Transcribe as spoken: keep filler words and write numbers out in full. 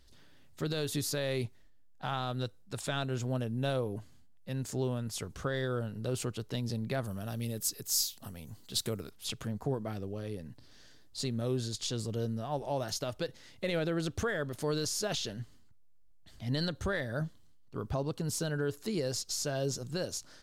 For those who say um, that the founders wanted no influence or prayer and those sorts of things in government, I mean, it's it's. I mean, just go to the Supreme Court, by the way, and see Moses chiseled in the, all all that stuff. But anyway, there was a prayer before this session, and in the prayer, the Republican Senator Theus says this: